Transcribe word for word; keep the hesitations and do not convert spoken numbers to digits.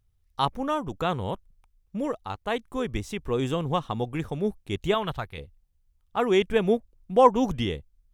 আপোনাৰ দোকানত মোৰ আটাইতকৈ বেছি প্ৰয়োজন হোৱা সামগ্ৰীসমূহ কেতিয়াও নাথাকে আৰু এইটোৱে মোক বৰ দুখ দিয়ে।